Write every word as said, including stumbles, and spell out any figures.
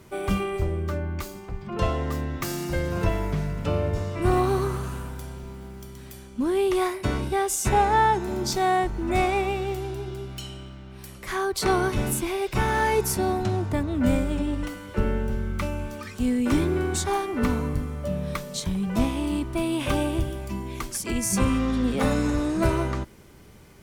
我每日也想着你，靠在這街中等你，遙遠將我隨你悲喜，視線引落。